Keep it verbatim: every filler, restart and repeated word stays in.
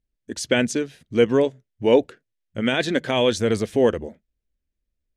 Expensive, liberal, woke? Imagine a college that is affordable.